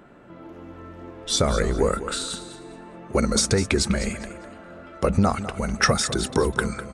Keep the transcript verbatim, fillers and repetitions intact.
Sorry works when a mistake is made, but not when trust is broken.